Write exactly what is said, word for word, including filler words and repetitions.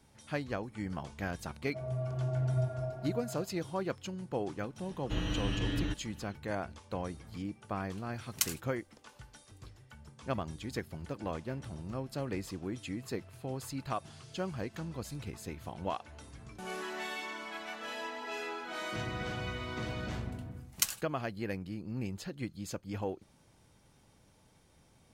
係有預謀嘅襲擊。以軍首次開入中部有多個援助組織駐紮嘅代爾拜拉克地區。歐盟主席馮德萊恩同歐洲理事會主席科斯塔將喺今個星期四訪華。今日係二零二五年七月二十二號。